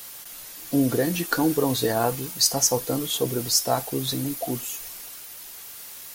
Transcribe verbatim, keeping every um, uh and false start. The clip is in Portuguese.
Um grande cão bronzeado está saltando sobre obstáculos em um curso.